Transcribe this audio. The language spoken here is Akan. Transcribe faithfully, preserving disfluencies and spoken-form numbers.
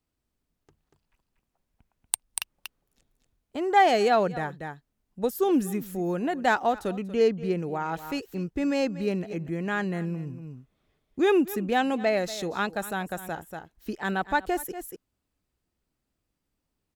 Nda yɛyɛw da, bosom Zifo ne da a ɔtɔ do duabien wɔ afe mpem abien ne aduonu anan no mu. Wim tebea no bɛyɛ hyew ankasa ankasa fi anapa kɛse